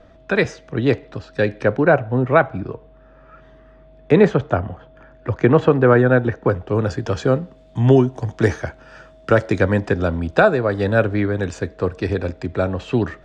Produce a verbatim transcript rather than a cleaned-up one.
Tres proyectos que hay que apurar muy rápido. En eso estamos. Los que no son de Vallenar les cuento, es una situación muy compleja. Prácticamente en la mitad de Vallenar vive en el sector que es el altiplano sur.